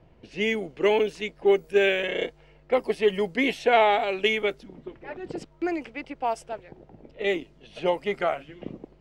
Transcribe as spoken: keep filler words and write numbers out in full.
zi u bronzi kod, kako se, Ljubiša Livac. Kada će spomenik biti postavljen? Ej, Zoki kaži mi.